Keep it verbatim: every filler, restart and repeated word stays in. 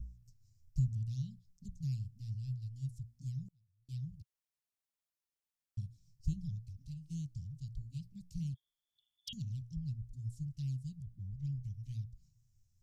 Thêm vào đó, lúc này Đài Loan là nơi Phật giáo giáo khiến họ cảm thấy ghê tởm và thù ghét McKay. Lại, ông là một người phương Tây với một bộ râu rậm rạp.